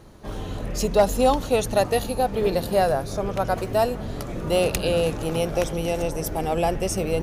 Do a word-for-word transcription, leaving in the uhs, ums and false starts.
Situación geoestratégica privilegiada. Somos la capital de eh, quinientos millones de hispanohablantes, evidentemente.